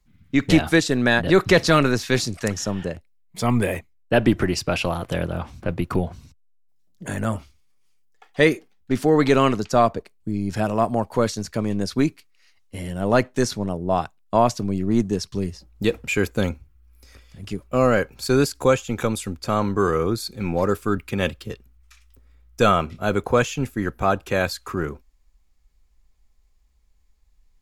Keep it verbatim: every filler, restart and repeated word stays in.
You keep yeah. fishing, Matt. You'll catch on to this fishing thing someday. Someday. That'd be pretty special out there, though. That'd be cool. I know. Hey, before we get on to the topic, we've had a lot more questions come in this week, and I like this one a lot. Austin, will you read this, please? Yep, sure thing. Thank you. All right, so this question comes from Tom Burrows in Waterford, Connecticut. Dom, I have a question for your podcast crew.